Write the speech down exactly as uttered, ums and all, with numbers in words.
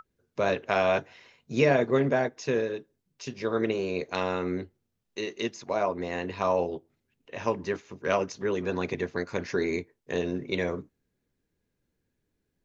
But uh, yeah, going back to to Germany, um, it, it's wild, man. How how different? How it's really been like a different country, and you know,